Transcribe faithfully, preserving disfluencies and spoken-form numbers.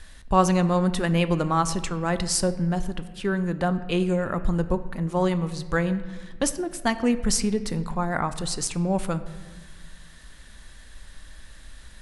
Pausing a moment to enable the master to write his certain method of curing the dumb ager upon the book and volume of his brain, Mister McSnagley proceeded to inquire after Sister Morpher.